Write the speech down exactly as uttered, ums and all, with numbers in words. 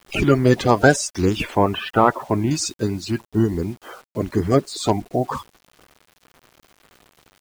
Kilometer westlich von Strakonice in Südböhmen und gehört zum Okres.